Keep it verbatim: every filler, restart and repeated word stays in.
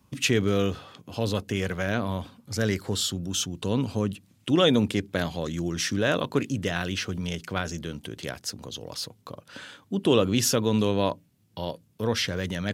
Lipcséből hazatérve az elég hosszú buszúton, hogy tulajdonképpen, ha jól sül el, akkor ideális, hogy mi egy kvázi döntőt játszunk az olaszokkal. Utólag visszagondolva a rossz se vegye meg,